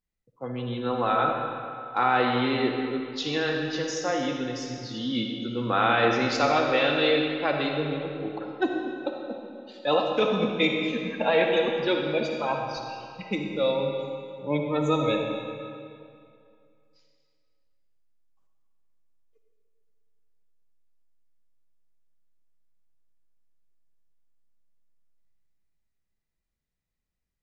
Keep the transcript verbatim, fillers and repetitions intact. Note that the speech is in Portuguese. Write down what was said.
com a menina lá. Aí eu tinha, a gente tinha saído nesse dia e tudo mais. A gente tava vendo e eu acabei dormindo um pouco. Ela também. Aí eu lembro de algumas partes. Então, muito mais ou menos.